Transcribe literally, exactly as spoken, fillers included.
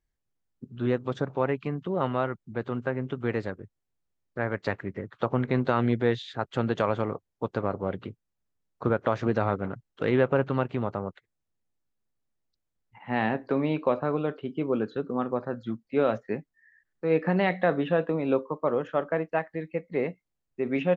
দুই এক বছর পরে কিন্তু আমার বেতনটা কিন্তু বেড়ে যাবে প্রাইভেট চাকরিতে, তখন কিন্তু আমি বেশ স্বাচ্ছন্দ্যে চলাচল করতে পারবো আর কি, খুব একটা অসুবিধা হবে না। তো এই ব্যাপারে তোমার কি মতামত? হ্যাঁ, তুমি কথাগুলো ঠিকই বলেছো, তোমার কথা যুক্তিও আছে। তো এখানে একটা বিষয় তুমি লক্ষ্য করো, সরকারি চাকরির ক্ষেত্রে যে বিষয়